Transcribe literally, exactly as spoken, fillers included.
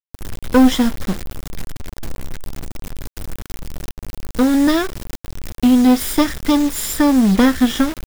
Au Japon, on a une certaine somme d'argent